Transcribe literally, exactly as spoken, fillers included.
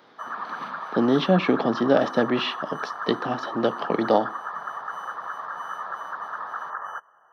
the nation should consider establishing a data center corridor.